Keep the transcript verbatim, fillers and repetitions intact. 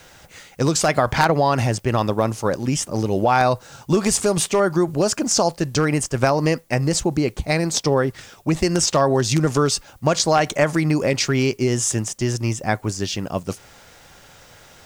It looks like our Padawan has been on the run for at least a little while. Lucasfilm Story Group was consulted during its development, and this will be a canon story within the Star Wars universe, much like every new entry is since Disney's acquisition of the